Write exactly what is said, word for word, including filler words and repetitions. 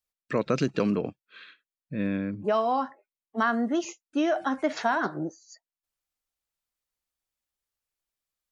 pratat lite om då. Eh. Ja, man visste ju att det fanns.